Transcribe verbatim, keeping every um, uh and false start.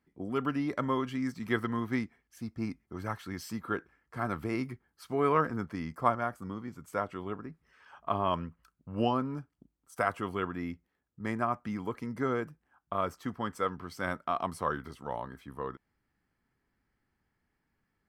Liberty emojis do you give the movie? See, Pete, it was actually a secret, kind of vague spoiler, and that the climax of the movie is at Statue of Liberty. Um, one Statue of Liberty may not be looking good. Uh, it's two point seven percent. Uh, I'm sorry, you're just wrong if you voted.